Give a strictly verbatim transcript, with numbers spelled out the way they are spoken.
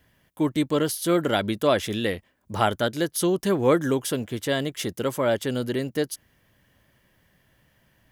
कोटी परस चड राबितो आशिल्ले, भारतांतले चवथे व्हड लोकसंख्येचे आनी क्षेत्रफळाचे नदरेन ते